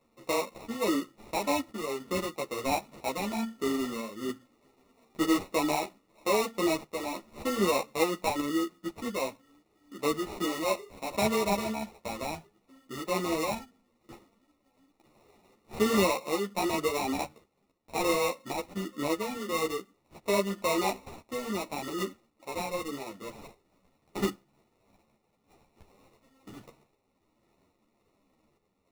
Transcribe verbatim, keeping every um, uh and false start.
また、つまり、魂を受けることが定まっているように、する人も、多くの人の罪を負うために一度、ご自身を捧げられましたが、二度目は、罪を負うたのではなく、彼を待ち望んでいる人々の救いのために来られるのです。